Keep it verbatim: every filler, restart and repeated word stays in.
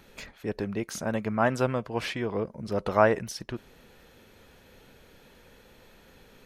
wird demnächst eine gemeinsame Broschüre unserer drei Institutionen